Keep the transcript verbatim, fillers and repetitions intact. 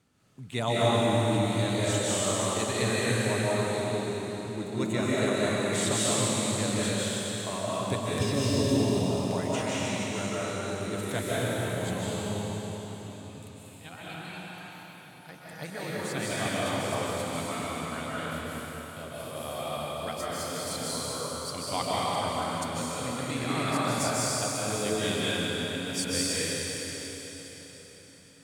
galvanizing and, and, and, and would look at it as something as uh, that pulled right rather than effective. Yeah, I, I, I hear what you're saying about uh, restlessness, some talk about it, but I mean, to be honest, that's, that's really been in the space.